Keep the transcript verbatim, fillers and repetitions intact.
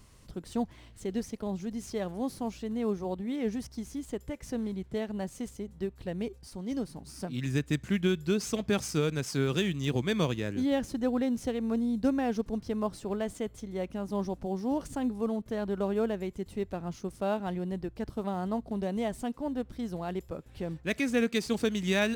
Ces deux séquences judiciaires vont s'enchaîner aujourd'hui et jusqu'ici, cet ex-militaire n'a cessé de clamer son innocence. Ils étaient plus de deux cents personnes à se réunir au mémorial. Hier se déroulait une cérémonie d'hommage aux pompiers morts sur l'A sept il y a quinze ans jour pour jour. Cinq volontaires de l'Oriole avaient été tués par un chauffard, un Lyonnais de quatre-vingt-un ans condamné à cinq ans de prison à l'époque. La caisse d'allocation familiale